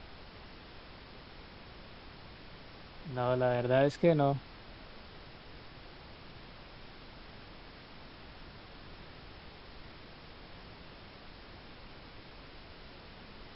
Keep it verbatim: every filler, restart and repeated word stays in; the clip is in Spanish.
No, la verdad es que no.